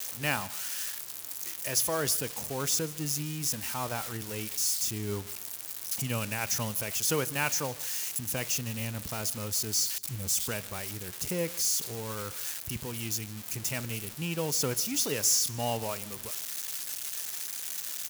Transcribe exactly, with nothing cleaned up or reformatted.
Now, as far as the course of disease and how that relates to, you know, a natural infection. So with natural infection and anaplasmosis, you know, spread by either ticks or people using contaminated needles. So it's usually a small volume of blood.